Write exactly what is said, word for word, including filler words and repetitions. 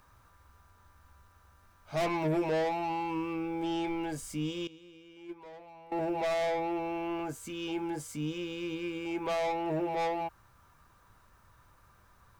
Ham-hum-om, mim-sim-om-hum-om, sim-sim-om-hum-om.